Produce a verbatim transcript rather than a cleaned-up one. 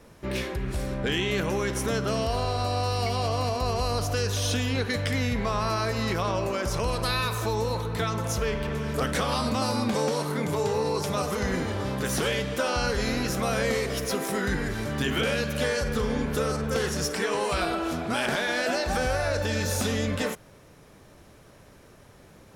Ich hau jetzt nicht aus, das schiere Klima, ich hau, es hat einfach keinen Zweck. Da kann man machen, was man will, das Wetter ist mir echt zu viel. Die Welt geht unter, das ist klar, meine heile Welt ist in Gefahr.